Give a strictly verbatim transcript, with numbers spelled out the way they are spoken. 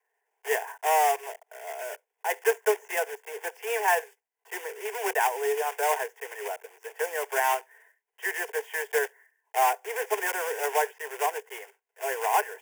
Yeah. Um. Uh, I just don't see how this team. The team has too many. Even without Le'Veon Bell, has too many weapons. Antonio Brown, Juju Smith-Schuster, uh, even some of the other uh, wide receivers on the team. Elliot Rodgers.